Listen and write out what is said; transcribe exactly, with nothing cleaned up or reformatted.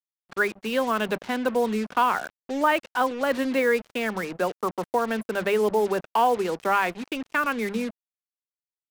great deal on a dependable new car. Like a legendary Camry built for performance and available with all-wheel drive, you can count on your new